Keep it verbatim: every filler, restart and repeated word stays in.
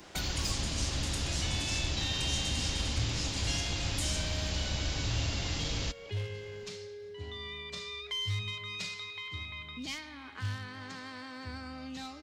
Now I know